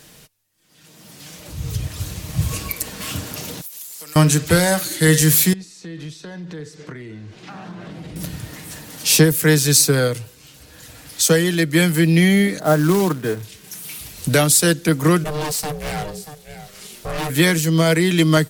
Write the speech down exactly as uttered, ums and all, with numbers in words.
Au nom du Père et du Fils et du Saint-Esprit. Chers frères et sœurs, soyez les bienvenus à Lourdes, dans cette grotte de la Vierge Marie l'Immaculée.